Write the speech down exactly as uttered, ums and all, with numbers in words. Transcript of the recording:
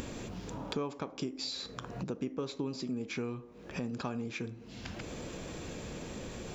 twelve Cupcakes, The Paper Stone Signature and Carnation.